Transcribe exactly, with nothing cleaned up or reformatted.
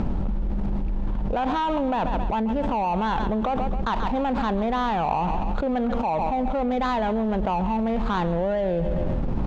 แล้วถ้ามึงแบบวันที่ซ้อมอ่ะมึงก็อัดให้มันทันไม่ได้หรอคือมันขอห้องเพิ่มไม่ได้แล้วมึงมันจองห้องไม่ทันเว้ย